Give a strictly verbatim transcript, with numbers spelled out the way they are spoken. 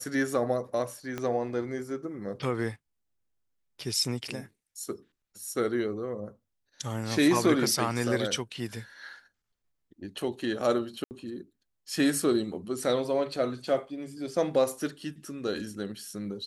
Asri zaman Asri zamanlarını izledin mi? Tabii, kesinlikle. S- sarıyor değil mi? Aynen, Şeyi fabrika sorayım peki sahneleri sana. çok iyiydi. E, Çok iyi, harbi çok iyi. Şeyi sorayım. Sen o zaman Charlie Chaplin izliyorsan Buster Keaton da izlemişsindir.